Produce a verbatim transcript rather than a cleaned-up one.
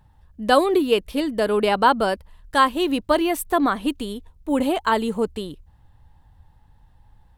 दौंड येथील दरोड्याबाबत काही विपर्यस्त माहिती पुढे आली होती.